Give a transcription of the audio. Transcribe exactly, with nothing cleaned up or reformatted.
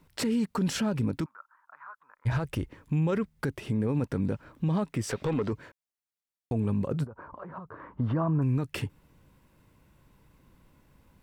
ꯆꯍꯤ ꯀꯨꯟꯊ꯭ꯔꯥꯒꯤ ꯃꯇꯨꯡꯗ ꯑꯩꯍꯥꯛꯅ ꯑꯩꯍꯥꯛꯀꯤ ꯃꯔꯨꯞꯀ ꯊꯦꯡꯅꯕ ꯃꯇꯝꯗ ꯃꯍꯥꯛꯀꯤ ꯁꯛꯐꯝ ꯑꯗꯨ ꯍꯣꯡꯂꯝꯕ ꯑꯗꯨꯗ ꯑꯩꯍꯥꯛ ꯌꯥꯝꯅ ꯉꯛꯈꯤ ꯫